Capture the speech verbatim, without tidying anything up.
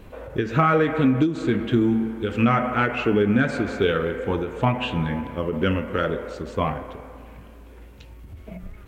is highly conducive to, if not actually necessary for the functioning of a democratic society.